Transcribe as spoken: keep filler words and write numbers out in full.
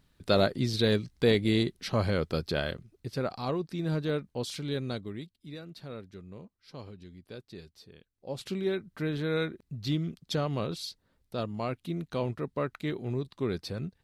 তারা ইসরায়েল ত্যাগে সহায়তা চায়। এছাড়া আরও তিন হাজার অস্ট্রেলিয়ান নাগরিক ইরান ছাড়ার জন্য সহযোগিতা চেয়েছে। অস্ট্রেলিয়ার ট্রেজারার জিম চামার্স তার মার্কিন কাউন্টারপার্টকে অনুরোধ করেছেন